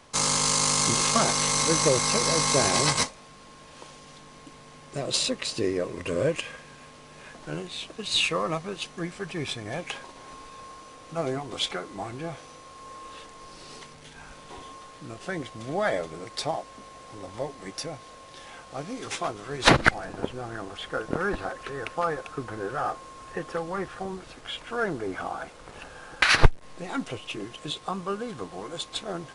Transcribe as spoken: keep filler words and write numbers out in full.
In fact, we've got to take that down. That's sixty, it'll do it. And it's, it's sure enough, it's reproducing it. Nothing on the scope, mind you. And the thing's way over the top on the voltmeter. I think you'll find the reason why there's nothing on the scope. There is actually, if I open it up, it's a waveform that's extremely high. The amplitude is unbelievable. Let's turn